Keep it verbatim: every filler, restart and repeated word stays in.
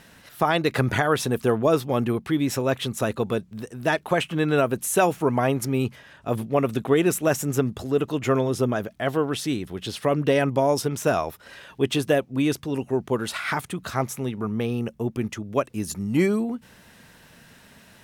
find a comparison, if there was one, to a previous election cycle, but th- that question in and of itself reminds me of one of the greatest lessons in political journalism I've ever received, which is from Dan Balls himself, which is that we as political reporters have to constantly remain open to what is new